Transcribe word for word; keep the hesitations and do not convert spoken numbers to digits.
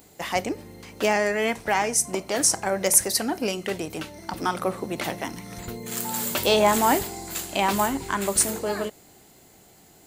দেখাই দিম ইয়াৰে প্ৰাইস ডিটেইলছ আৰু ডেসক্ৰিপচনত লিংকটো দি দিম আপোনালোকৰ সুবিধাৰ কাৰণে এয়া মই এয়া মই আনবক্সিং কৰিবলৈ